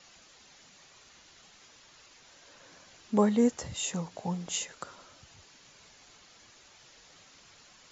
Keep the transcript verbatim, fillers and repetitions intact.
балет щелкунчик